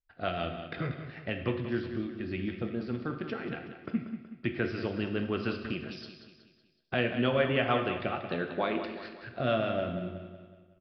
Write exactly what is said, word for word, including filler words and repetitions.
Um, and Bookinger's boot is a euphemism for vagina because his only limb was his penis. I have no idea how they got there quite. Um,